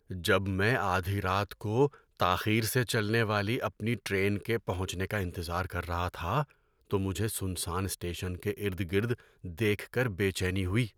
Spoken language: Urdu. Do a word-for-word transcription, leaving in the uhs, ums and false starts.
جب میں آدھی رات کو تاخیر سے چلنے والی اپنی ٹرین کے پہنچنے کا انتظار کر رہا تھا تو مجھے سنسان اسٹیشن کے ارد گرد دیکھ کر بے چینی ہوئی۔